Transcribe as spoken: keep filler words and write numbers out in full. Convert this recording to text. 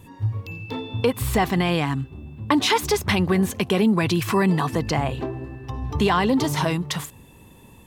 It's seven a m and Chester's penguins are getting ready for another day. The island is home to